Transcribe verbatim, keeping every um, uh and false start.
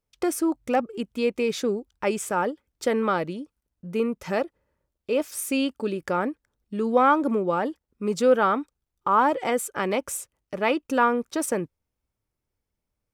अष्टसु club इत्येतेषु Aizawl, Chanmari, Dinthar, एफ्.सी. Kulikawn, लुआङ्ग् मुवाल्, Mizoram, आर्.एस्. Annexe, Reitlang च सन्ति।